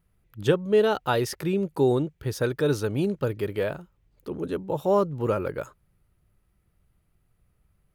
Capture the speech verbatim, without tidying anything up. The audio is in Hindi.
जब मेरा आइसक्रीम कोन फिसल कर ज़मीन पर गिर गया तो मुझे बहुत बुरा लगा।